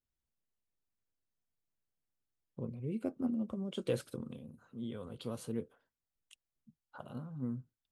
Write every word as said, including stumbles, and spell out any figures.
そうね、ルイカットなのかもうちょっと安くてもね、いいような気はする。からな。うん。